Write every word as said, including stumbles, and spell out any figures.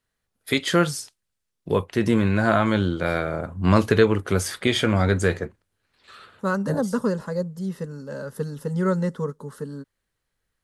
فيتشرز، وابتدي منها اعمل مالتي ليبل كلاسيفيكيشن وحاجات زي كده. فعندنا بس بناخد الحاجات دي في ال في ال في النيورال نتورك وفي